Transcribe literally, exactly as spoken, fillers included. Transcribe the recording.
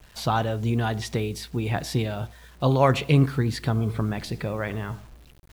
side of the United States, we ha- see a, a large increase coming from Mexico right now.